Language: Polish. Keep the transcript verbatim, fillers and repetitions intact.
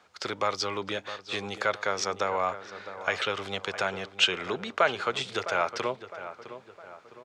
który bardzo lubię. Dziennikarka zadała Eichlerówi pytanie, czy lubi pani chodzić do teatru?